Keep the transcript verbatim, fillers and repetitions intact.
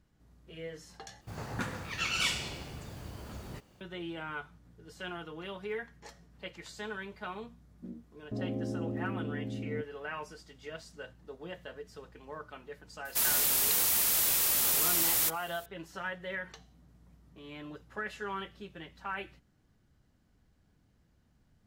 is the uh, the center of the wheel here. Take your centering cone. I'm going to take this little Allen wrench here that allows us to adjust the, the width of it so it can work on different size tires. Run that right up inside there, and with pressure on it, keeping it tight,